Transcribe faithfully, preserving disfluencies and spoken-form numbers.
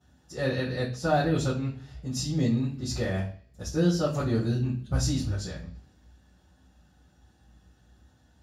At, at, at så er det jo sådan en time inden de skal afsted, så får de jo at vide den præcise placering.